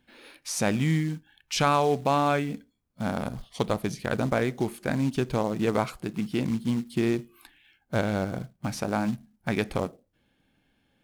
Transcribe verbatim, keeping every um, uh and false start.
سالو، چاو، بای، خداحافظی کردن برای گفتن این که تا یه وقت دیگه. میگیم که مثلا اگه تا